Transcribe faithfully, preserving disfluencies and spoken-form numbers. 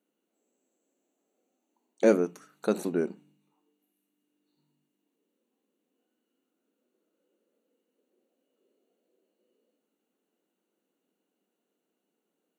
Evet, katılıyorum.